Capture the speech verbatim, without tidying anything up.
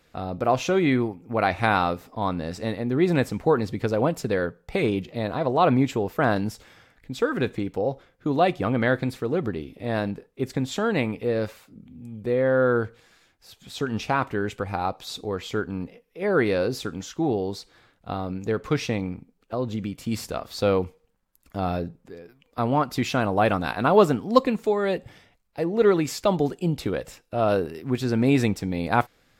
Uh, but I'll show you what I have on this. And, and the reason it's important is because I went to their page, and I have a lot of mutual friends, conservative people, who like Young Americans for Liberty. And it's concerning if their certain chapters, perhaps, or certain areas, certain schools, um, they're pushing L G B T stuff. So uh, I want to shine a light on that. And I wasn't looking for it. I literally stumbled into it, uh, which is amazing to me. After